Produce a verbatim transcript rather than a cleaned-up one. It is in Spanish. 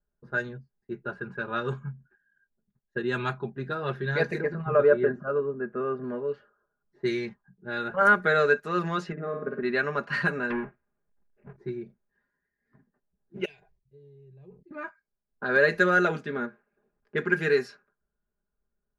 dos años, si estás encerrado, sería más complicado al final. Fíjate que eso no lo había pensado de todos modos. Sí, nada. Ah, pero de todos modos sí no preferiría no matar a nadie. Sí. Ya. Eh, la última. A ver, ahí te va la última. ¿Qué prefieres?